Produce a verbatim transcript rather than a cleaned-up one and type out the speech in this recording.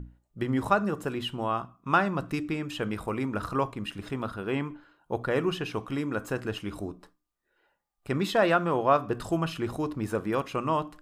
במיוחד נרצה לשמוע מהם הטיפים שהם יכולים לחלוק עם שליחים אחרים או כאלו ששוקלים לצאת לשליחות. כמי שהיה מעורב בתחום השליחות מזוויות שונות,